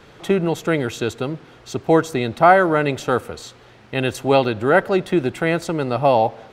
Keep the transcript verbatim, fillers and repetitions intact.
Longitudinal stringer system supports the entire running surface, and it's welded directly to the transom in the hull